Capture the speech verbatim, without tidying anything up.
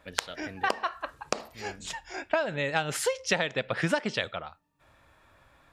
でした点で、うん、多分ねあのスイッチ入るとやっぱふざけちゃうから